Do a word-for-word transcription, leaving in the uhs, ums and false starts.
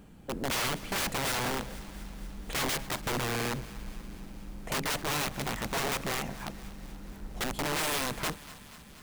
เดี๋ยวพี่อาจจะลองลองกลับไปดูเทปแรกๆก็ได้ครับรอบแรกครับผมคิดว่าถ้า